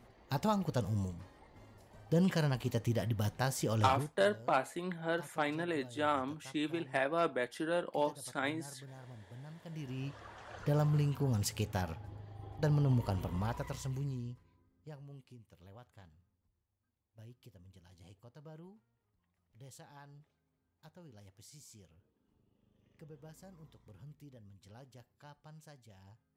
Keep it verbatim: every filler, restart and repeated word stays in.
atau angkutan umum. Dan karena kita tidak dibatasi oleh After rute, passing her final exam, she will have a Bachelor of Science. Benar-benar membenamkan diri dalam lingkungan sekitar dan menemukan permata tersembunyi yang mungkin terlewatkan. Baik kita menjelajahi kota baru, pedesaan, atau wilayah pesisir. Kebebasan untuk berhenti dan menjelajah kapan saja